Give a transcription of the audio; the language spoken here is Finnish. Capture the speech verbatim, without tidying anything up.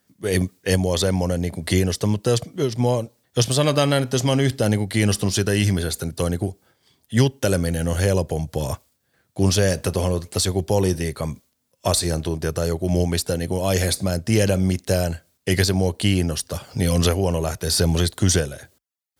ei, ei mua semmoinen niin kuin kiinnosta, mutta jos, jos, mua, jos mä sanotaan näin, että jos mä oon yhtään niin kuin kiinnostunut siitä ihmisestä, niin toi niin kuin jutteleminen on helpompaa kuin se, että tuohon otettaisiin joku politiikan asiantuntija tai joku muu, mistä niin kuin aiheesta mä en tiedä mitään, eikä se mua kiinnosta, niin on se huono lähteä semmoisista kyselee.